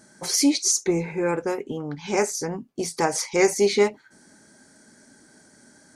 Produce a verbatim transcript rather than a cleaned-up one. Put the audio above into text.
Aufsichtsbehörde in Hessen ist das Hessische